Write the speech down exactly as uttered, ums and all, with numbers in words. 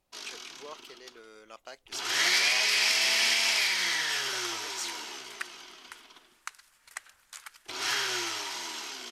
Tu as pu voir quel est l'impact de cette